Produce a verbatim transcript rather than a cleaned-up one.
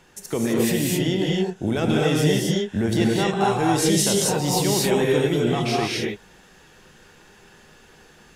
Comme les Philippines ou l'Indonésie, le Vietnam a réussi sa transition vers l'économie de marché.